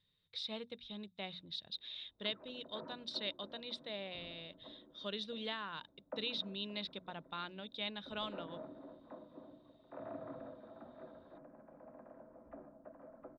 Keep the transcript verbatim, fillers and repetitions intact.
Ξέρετε ποια είναι η τέχνη σας. Πρέπει όταν, σε, όταν είστε χωρίς δουλειά τρεις μήνες και παραπάνω και ένα χρόνο